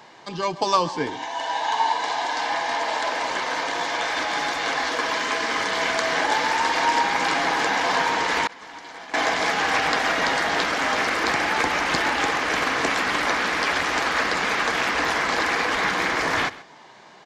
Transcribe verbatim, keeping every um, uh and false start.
Alejandro Pelosi.